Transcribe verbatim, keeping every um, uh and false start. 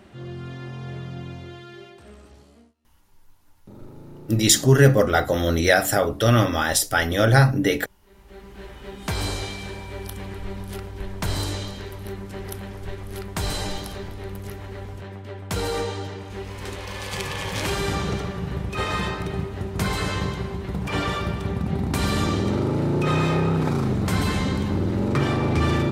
Discurre por la comunidad autónoma española de Cataluña.